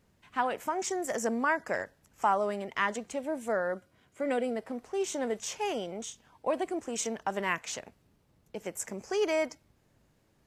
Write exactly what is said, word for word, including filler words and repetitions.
How it functions as a marker following an adjective or verb for noting the completion of a change or the completion of an action. If it's completed,